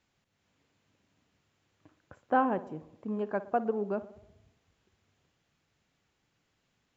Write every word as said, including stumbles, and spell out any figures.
кстати ты мне как подруга